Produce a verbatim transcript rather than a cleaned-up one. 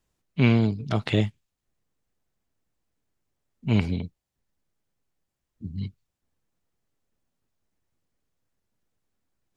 Mm, okay. Hmm. Hmm.